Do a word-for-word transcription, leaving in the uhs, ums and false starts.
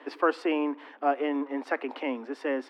This first scene uh, in, in Second Kings. It says,